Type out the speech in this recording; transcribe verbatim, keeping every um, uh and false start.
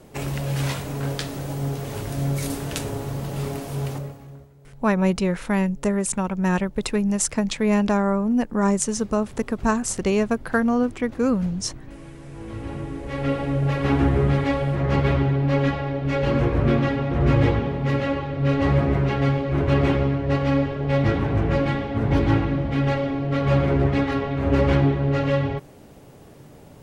Why, my dear friend, there is not a matter between this country and our own that rises above the capacity of a colonel of dragoons.